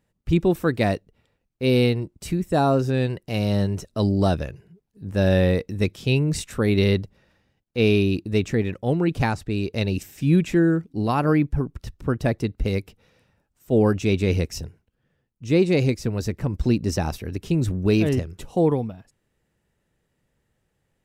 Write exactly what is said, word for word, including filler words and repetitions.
people forget in two thousand eleven, the the Kings traded a they traded Omri Caspi and a future lottery pr- protected pick for J J Hickson. J J Hickson was a complete disaster. The Kings waived a him. Total mess.